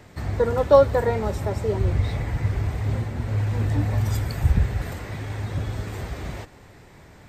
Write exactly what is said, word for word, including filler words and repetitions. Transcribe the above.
Pero no todo el terreno está así, amigos.